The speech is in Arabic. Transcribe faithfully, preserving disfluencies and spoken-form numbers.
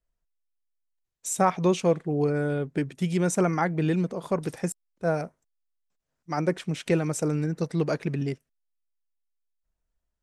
الساعة حداشر وبتيجي مثلا معاك بالليل متأخر، بتحس انت ما عندكش مشكلة مثلا ان انت تطلب اكل بالليل؟